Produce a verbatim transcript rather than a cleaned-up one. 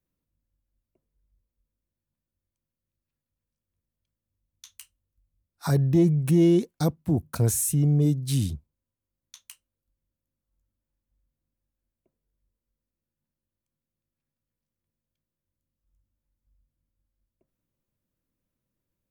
Adé gé ápù kan sí méjì.